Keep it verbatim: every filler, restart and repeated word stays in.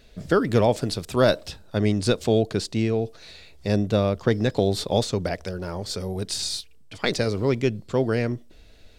Very good offensive threat. I mean, Zipfel, Castile, and uh, Craig Nichols also back there now. So it's Defiance has a really good program.